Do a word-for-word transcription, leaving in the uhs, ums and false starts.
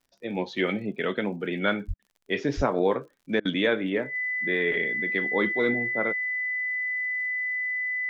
emociones y creo que nos brindan ese sabor del día a día, de, de que hoy podemos estar